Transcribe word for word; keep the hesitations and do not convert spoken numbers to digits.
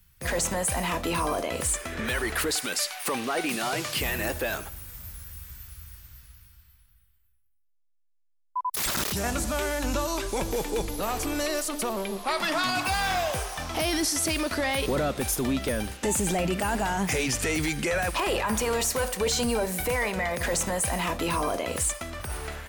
Christmas and happy holidays. Merry Christmas from ninety-nine Can F M. Candles burning low, lots of mistletoe. Happy holidays! Hey, this is Tate McRae. What up? It's The Weeknd. This is Lady Gaga. Hey, it's David Guetta. Hey, I'm Taylor Swift, wishing you a very Merry Christmas and happy holidays.